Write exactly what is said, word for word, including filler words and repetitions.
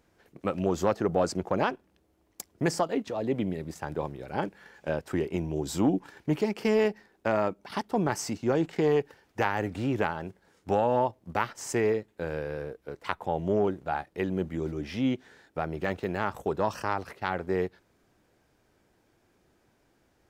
موضوعاتی رو باز میکنن. مثالای جالبی نویسنده ها میارن توی این موضوع، میگن که حتی مسیحیایی که درگیرن با بحث تکامل و علم بیولوژی و میگن که نه خدا خلق کرده